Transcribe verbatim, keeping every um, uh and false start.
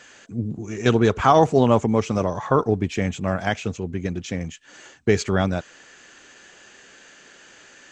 it'll be a powerful enough emotion that our heart will be changed and our actions will begin to change based around that.